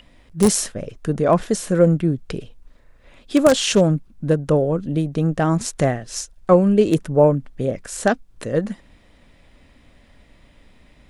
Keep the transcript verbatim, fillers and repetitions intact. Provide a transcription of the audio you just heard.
this way to the officer on duty. He was shown the door leading downstairs, only it won't be accepted.